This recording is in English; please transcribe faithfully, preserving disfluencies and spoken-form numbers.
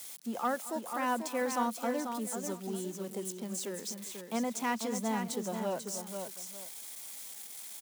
The artful crab tears off other pieces of weed with its pincers and attaches them to the hooks.